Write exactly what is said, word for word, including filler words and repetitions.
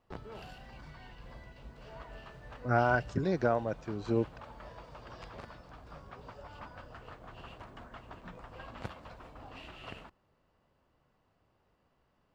Ah, que legal, Matheus. Eu...